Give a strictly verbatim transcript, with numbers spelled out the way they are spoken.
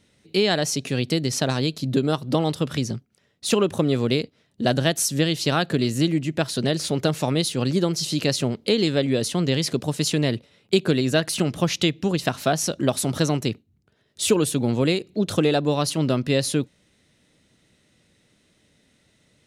et à la sécurité des salariés qui demeurent dans l'entreprise. Sur le premier volet, la D R E T S vérifiera que les élus du personnel sont informés sur l'identification et l'évaluation des risques professionnels et que les actions projetées pour y faire face leur sont présentées. Sur le second volet, outre l'élaboration d'un P S E